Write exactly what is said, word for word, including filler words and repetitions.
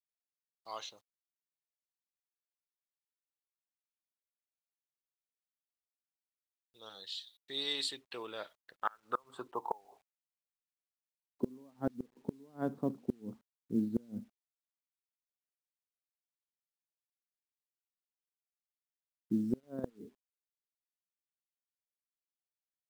عشرة. ماشي، في ست ولاد عندهم ست قوة. كل واحد كل واحد خد قوة ازاي؟ ازاي؟